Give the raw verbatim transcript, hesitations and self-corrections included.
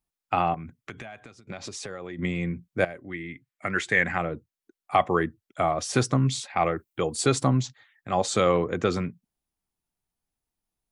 Um, but that doesn't necessarily mean that we understand how to operate uh, systems, how to build systems, and also it doesn't